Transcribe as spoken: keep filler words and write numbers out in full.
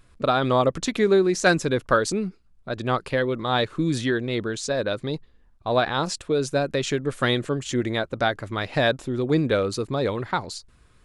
But I am not a particularly sensitive person. I did not care what my Hoosier neighbors said of me. All I asked was that they should refrain from shooting at the back of my head through the windows of my own house.